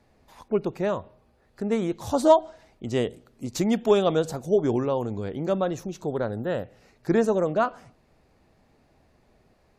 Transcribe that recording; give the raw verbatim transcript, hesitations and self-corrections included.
확 벌떡해요. 근데 이 커서 이제 이 직립보행하면서 자꾸 호흡이 올라오는 거예요. 인간만이 흉식 호흡을 하는데 그래서 그런가